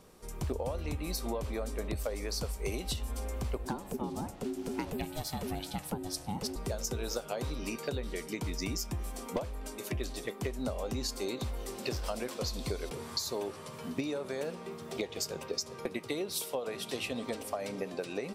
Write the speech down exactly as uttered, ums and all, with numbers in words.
To all ladies who are beyond twenty-five years of age, to come forward and get yourself registered for this test. Cancer is a highly lethal and deadly disease, but if it is detected in the early stage, it is one hundred percent curable. So be aware, get yourself tested. The details for registration you can find in the link.